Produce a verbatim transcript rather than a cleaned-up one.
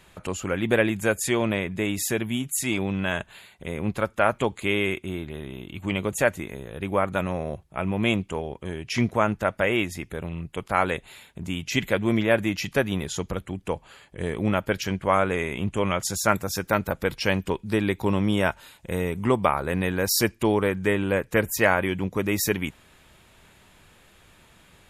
sulla liberalizzazione dei servizi, un, eh, un trattato che, eh, i cui negoziati eh, riguardano al momento eh, cinquanta paesi per un totale di circa due miliardi di cittadini e soprattutto eh, una percentuale intorno al sessanta settanta per cento dell'economia eh, globale nel settore del terziario e dunque dei servizi.